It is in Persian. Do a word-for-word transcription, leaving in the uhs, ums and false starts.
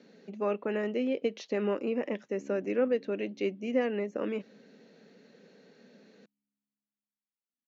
امیدوارکننده اجتماعی و اقتصادی را به طور جدی در نظام